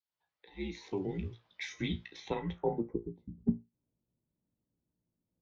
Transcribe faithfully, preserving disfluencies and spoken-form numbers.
A thorn tree stands on the property.